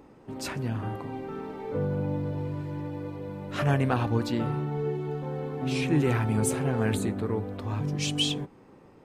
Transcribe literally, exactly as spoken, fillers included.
찬양하고 하나님 아버지 신뢰하며 사랑할 수 있도록 도와주십시오.